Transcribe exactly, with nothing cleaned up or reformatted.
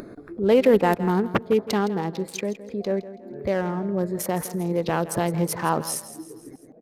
Later that month, Cape Town magistrate Peter Theron was assassinated outside his house.